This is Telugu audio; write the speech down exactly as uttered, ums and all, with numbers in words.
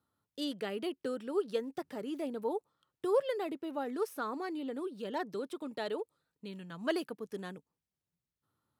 ఈ గైడెడ్ టూర్లు ఎంత ఖరీదైనవో, టూర్లు నడిపేవాళ్ళు సామాన్యులను ఎలా దోచుకుంటారో నేను నమ్మలేకపోతున్నాను.